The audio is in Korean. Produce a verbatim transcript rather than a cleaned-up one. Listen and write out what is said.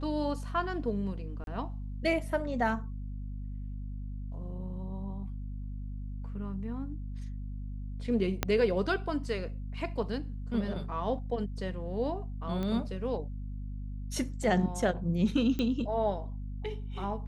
또 사는 동물인가요? 네, 삽니다. 어, 그러면 지금 내, 내가 여덟 번째 했거든? 응, 그러면 응. 아홉 번째로, 아홉 응? 번째로, 쉽지 않지, 어, 언니? 어, 아홉